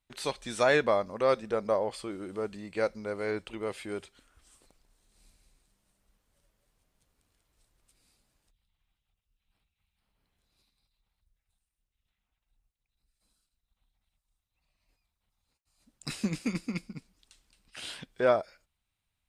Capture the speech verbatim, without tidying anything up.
Gibt's doch die Seilbahn, oder? Die dann da auch so über die Gärten der Welt drüber führt. Ja,